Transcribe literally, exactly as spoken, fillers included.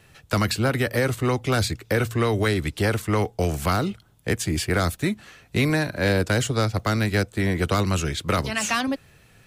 Τα μαξιλάρια Airflow Classic, Airflow Wavy και Airflow Oval, έτσι η σειρά αυτή, είναι, ε, τα έσοδα θα πάνε για, τη, για το άλμα ζωής. Μπράβο. Για να κάνουμε